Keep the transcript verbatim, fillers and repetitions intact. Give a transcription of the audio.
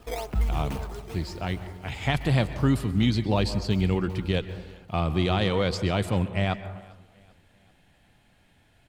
Um, please, I, I have to have proof of music licensing in order to get uh, the iOS, the iPhone app